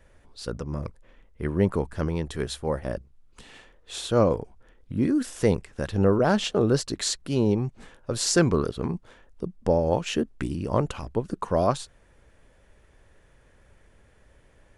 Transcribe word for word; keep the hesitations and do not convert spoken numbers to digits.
said the monk, a wrinkle coming into his forehead. "So you think that in a rationalistic scheme of symbolism, the ball should be on top of the cross?"